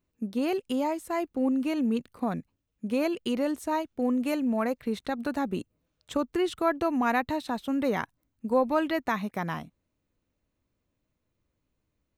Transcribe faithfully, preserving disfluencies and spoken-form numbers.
ᱜᱮᱞᱮᱭᱟᱭ ᱥᱟᱭ ᱯᱩᱱᱜᱮᱞ ᱢᱤᱛ ᱠᱷᱚᱱ ᱜᱮᱞᱤᱨᱟᱹᱞ ᱥᱟᱭ ᱯᱩᱱᱜᱮᱞ ᱢᱚᱲᱮ ᱠᱷᱨᱤᱥᱴᱟᱵᱫᱚ ᱫᱷᱟᱹᱵᱤᱡ ᱪᱷᱚᱛᱛᱤᱥᱜᱚᱲ ᱫᱚ ᱢᱟᱨᱟᱴᱷᱟ ᱥᱟᱥᱚᱱ ᱨᱮᱭᱟᱜ ᱜᱚᱵᱚᱞ ᱨᱮ ᱛᱟᱦᱮᱸ ᱠᱟᱱᱟᱭ ᱾